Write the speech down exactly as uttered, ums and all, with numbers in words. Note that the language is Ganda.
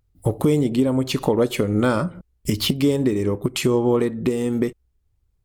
okwenyigira mu kikolwa kyonna ekigenderera okutyoboola eddembe